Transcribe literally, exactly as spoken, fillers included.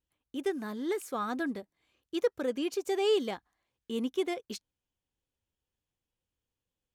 ഇത് നല്ല സ്വാദുണ്ട്. ഇത് പ്രതീക്ഷിച്ചതേയില്ല. എനിക്കിത് ഇഷ്